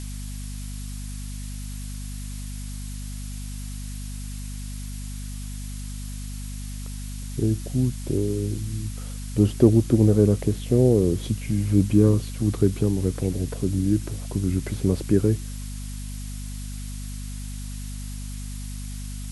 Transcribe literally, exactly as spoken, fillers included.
Écoute, euh, ben, je te retournerai la question. Euh, si tu veux bien, si tu voudrais bien me répondre en premier pour que je puisse m'inspirer.